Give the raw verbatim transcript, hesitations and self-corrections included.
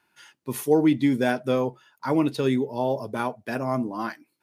Before we do that, though, I want to tell you all about BetOnline.